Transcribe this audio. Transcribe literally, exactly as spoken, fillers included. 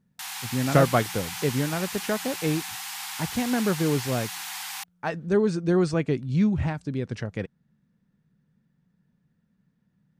If you're not Start at, bike builds. If you're not at the truck at eight, I can't remember if it was like, I, there was there was like a, you have to be at the truck at eight.